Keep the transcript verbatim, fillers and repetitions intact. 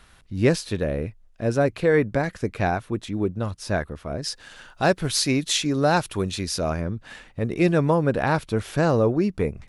Yesterday, as I carried back the calf which you would not sacrifice, I perceived she laughed when she saw him, and in a moment after fell a-weeping.